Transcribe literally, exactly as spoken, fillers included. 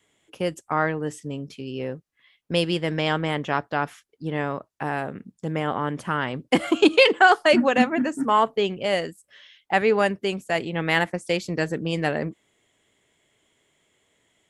Kids are listening to you. Maybe the mailman dropped off, you know, um, the mail on time, you know, like whatever the small thing is. Everyone thinks that, you know, manifestation doesn't mean that I'm